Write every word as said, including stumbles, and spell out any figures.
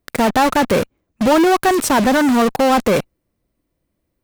ᱠᱟᱴᱟᱣ ᱠᱟᱛᱮ ᱵᱚᱞᱚ ᱟᱠᱟᱱ ᱥᱟᱫᱷᱟᱨᱚᱱ ᱦᱚᱲ ᱠᱚ ᱟᱛᱮ